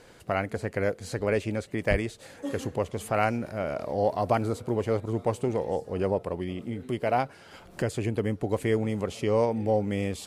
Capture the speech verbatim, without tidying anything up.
Esperant que s'aclareixin els criteris que supos que es faran o abans de l'aprovació dels pressupostos o llavors, però vull dir, implicarà que l'Ajuntament pugui fer una inversió molt més